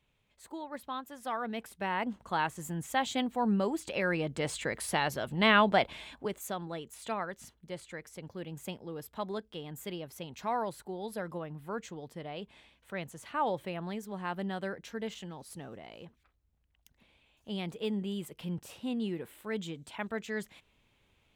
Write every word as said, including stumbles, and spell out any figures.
School responses are a mixed bag. Class is in session for most area districts as of now, but with some late starts. Districts including Saint Louis Public and City of Saint Charles schools are going virtual today. Francis Howell families will have another traditional snow day. And in these continued frigid temperatures,